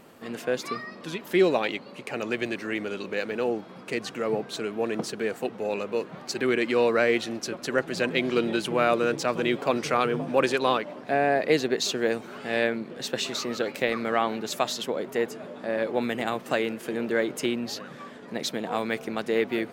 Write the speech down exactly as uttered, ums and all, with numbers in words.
in the first team. Does it feel like you, you kind of living the dream a little bit? I mean, all kids grow up sort of wanting to be a footballer, but to do it at your age and to, to represent England as well, and then to have the new contract, I mean, what is it like? Uh, it is a bit surreal, um, especially since it came around as fast as what it did. Uh, one minute I was playing for the under eighteens, the next minute I was making my debut.